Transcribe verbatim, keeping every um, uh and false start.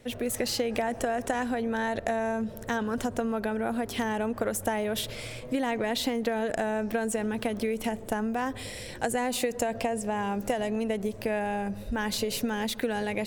Most büszkeséggel tölt el, hogy már uh, elmondhatom magamról, hogy három korosztályos világversenyről uh, bronzérmeket gyűjthettem be. Az elsőtől kezdve tényleg mindegyik uh, más és más különleges